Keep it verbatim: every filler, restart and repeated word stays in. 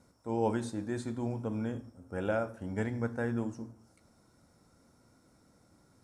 તો હવે સીધે સીધું હું તમને પહેલાં ફિંગરિંગ બતાવી દઉં છું.